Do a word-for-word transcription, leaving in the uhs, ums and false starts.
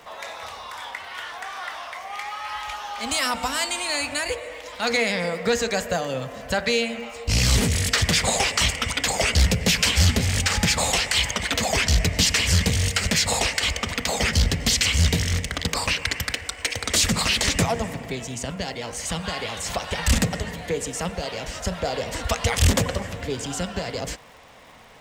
Ini apaan ini narik-narik? Oke, okay, gue suka style lo. Tapi I don't feel crazy, somebody else, somebody else, fuck that. I don't feel crazy, somebody else, somebody else, fuck that. I don't feel crazy, somebody else.